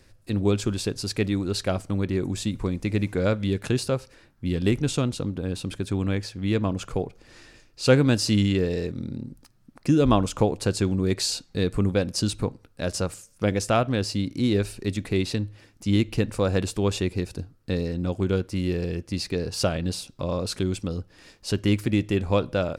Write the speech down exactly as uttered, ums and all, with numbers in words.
en World Tour licens, så skal de ud og skaffe nogle af de her U C I point. Det kan de gøre via Kristoff, via Lignesund, som, som skal til Uno X, via Magnus Kort. Så kan man sige, øh, gider Magnus Kort tage til Uno X øh, på nuværende tidspunkt? Altså, man kan starte med at sige, E F Education, de er ikke kendt for at have det store checkhæfte, øh, når rytter de, øh, de skal signes og skrives med. Så det er ikke fordi, det er et hold, der